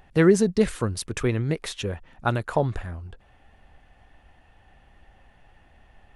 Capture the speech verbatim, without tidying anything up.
There is a difference between a mixture and a compound.